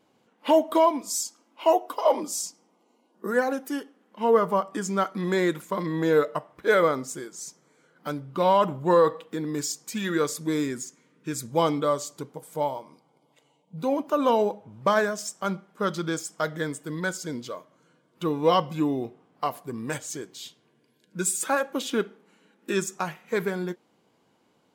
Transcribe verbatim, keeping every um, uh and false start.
How comes? How comes? Reality, however, is not made from mere appearances, and God works in mysterious ways his wonders to perform. Don't allow bias and prejudice against the messenger to rob you of the message. Discipleship is a heavenly